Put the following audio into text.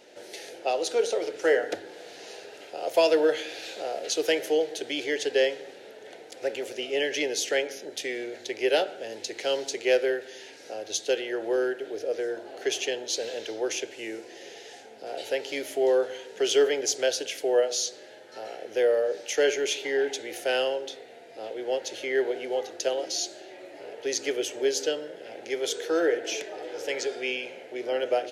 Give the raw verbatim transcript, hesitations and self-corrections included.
Uh, let's go ahead and start with a prayer. Uh, Father, we're uh, so thankful to be here today. Thank you for the energy and the strength to, to get up and to come together uh, to study your word with other Christians and, and to worship you. Uh, thank you for preserving this message for us. Uh, there are treasures here to be found. Uh, we want to hear what you want to tell us. Uh, please give us wisdom. Uh, give us courage. Uh, the things that we, we learn about